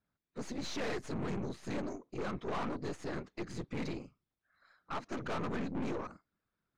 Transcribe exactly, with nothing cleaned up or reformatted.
Посвящается моему сыну и Антуану де Сент-Экзюпери. Автор Ганова Людмила.